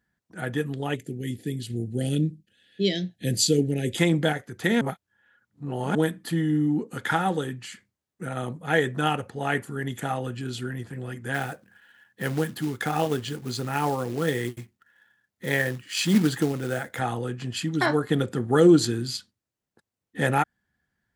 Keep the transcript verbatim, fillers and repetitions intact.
I didn't like the way things were run. Yeah. And so when I came back to Tampa, well, I went to a college. Um, I had not applied for any colleges or anything like that, and went to a college that was an hour away. And she was going to that college, and she was working at the Roses. And I